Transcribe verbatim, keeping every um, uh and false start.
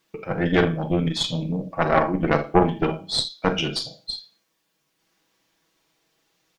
a également donné son nom à la rue de la Providence adjacente.